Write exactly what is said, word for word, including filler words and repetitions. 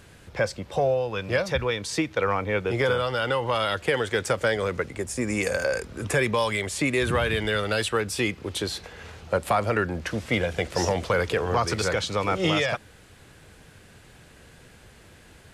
pesky pole and yeah. Ted Williams seat that are on here. That, you get it on there. I know uh, our camera's got a tough angle here, but you can see the, uh, the Teddy Ballgame seat is right in there, the nice red seat, which is at five hundred two feet, I think, from home plate. I can't remember. Lots of discussions on that. The last yeah. time.